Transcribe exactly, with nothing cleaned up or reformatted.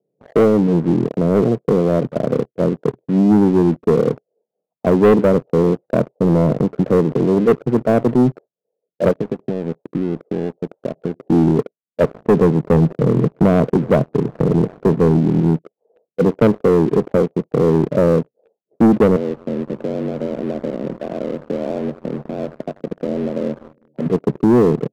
horror movie, and I don't want to say a lot about it, but it's really, really good. I wrote about it for Scott Cinema and compared it a little bit to the Babadook, but I think it's more of a spiritual successor to that still does its own thing. It's not exactly the same, it's still very unique, but essentially it tells the story of two generations, a grandmother, a mother, and a daughter, who are all in the same house after the grandmother had disappeared,